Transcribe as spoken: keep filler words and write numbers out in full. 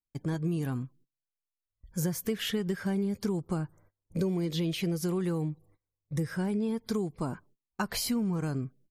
над миром. Застывшее дыхание трупа, думает женщина за рулем. Дыхание трупа. Оксюморон.